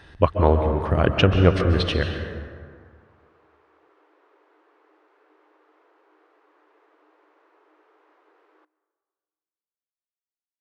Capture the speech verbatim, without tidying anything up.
Buck Mulligan cried, jumping up from his chair.